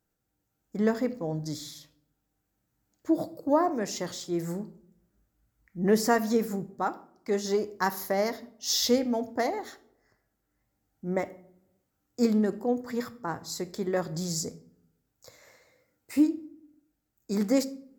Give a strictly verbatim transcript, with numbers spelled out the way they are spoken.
Il leur répondit: « Pourquoi me cherchiez-vous? Ne saviez-vous pas que j'ai affaire chez mon Père ?» Mais ils ne comprirent pas ce qu'il leur disait. Puis, il